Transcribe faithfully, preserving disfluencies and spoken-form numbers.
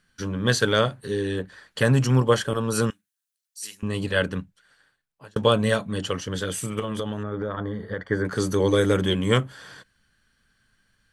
düşündüm. Mesela e, kendi Cumhurbaşkanımızın zihnine girerdim. Acaba ne yapmaya çalışıyor? Mesela son zamanlarda hani herkesin kızdığı olaylar dönüyor.